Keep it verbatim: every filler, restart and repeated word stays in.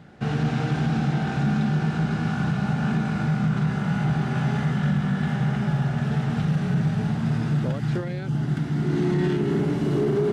Box right.